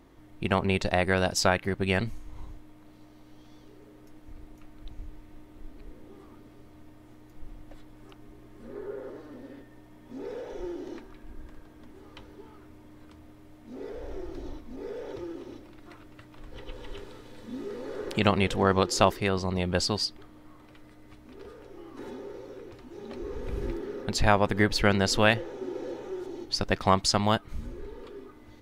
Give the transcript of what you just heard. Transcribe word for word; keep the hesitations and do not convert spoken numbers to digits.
You don't need to aggro that side group again. You don't need to worry about self-heals on the Abyssals. Once you have all the groups run this way, so that they clump somewhat.